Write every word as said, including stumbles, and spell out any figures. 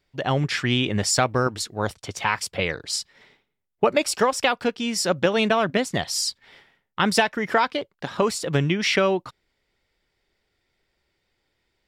the elm tree in the suburbs worth to taxpayers? What makes Girl Scout cookies a billion-dollar business? I'm Zachary Crockett, the host of a new show